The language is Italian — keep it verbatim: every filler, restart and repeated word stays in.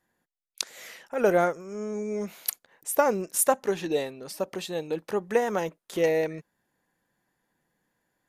Allora, mm, sta, sta procedendo, sta procedendo. Il problema è che